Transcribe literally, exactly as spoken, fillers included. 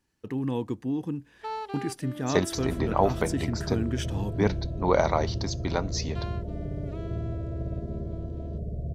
Donau geboren und ist im Jahr Selbst in den aufwendigsten in gestorben. Wird nur Erreichtes bilanziert.